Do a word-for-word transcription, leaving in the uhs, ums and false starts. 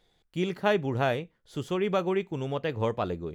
কিল খাই বুঢ়াই চুচৰি বাগৰি কোনোমতে ঘৰ পালেগৈ